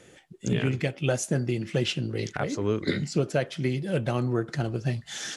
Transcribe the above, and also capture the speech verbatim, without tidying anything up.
yeah. you'll get less than the inflation rate. Right? Absolutely. So it's actually a downward kind of a thing.